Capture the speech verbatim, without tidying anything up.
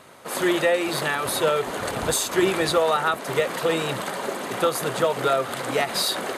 Three days now, so the stream is all I have to get clean. It does the job though, yes.